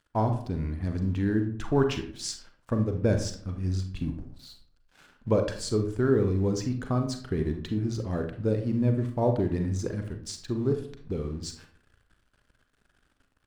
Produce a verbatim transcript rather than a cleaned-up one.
often have endured tortures from the best of his pupils. But so thoroughly was he consecrated to his art that he never faltered in his efforts to lift those